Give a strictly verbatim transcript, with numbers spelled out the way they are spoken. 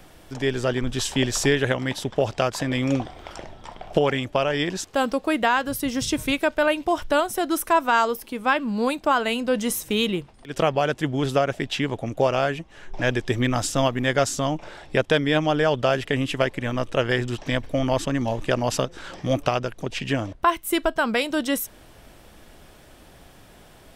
deles ali no desfile seja realmente suportado sem nenhum porém para eles. Tanto cuidado se justifica pela importância dos cavalos, que vai muito além do desfile. Ele trabalha atributos da área afetiva, como coragem, né, determinação, abnegação e até mesmo a lealdade que a gente vai criando através do tempo com o nosso animal, que é a nossa montada cotidiana. Participa também do desfile